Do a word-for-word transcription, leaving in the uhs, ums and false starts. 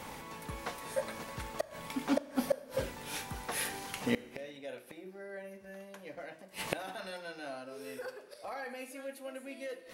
You okay? You got a fever or anything? You alright? No, no, no, no, I don't need it. Alright, Macy, which one did we get?